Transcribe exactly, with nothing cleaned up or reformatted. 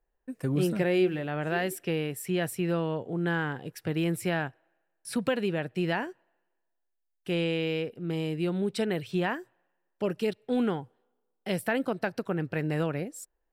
¿Te gusta? Increíble, la verdad es que sí ha sido una experiencia súper divertida, que me dio mucha energía, porque uno, estar en contacto con emprendedores